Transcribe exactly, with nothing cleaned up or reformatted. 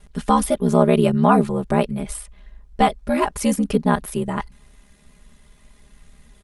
The faucet was already a marvel of brightness, but perhaps Susan could not see that.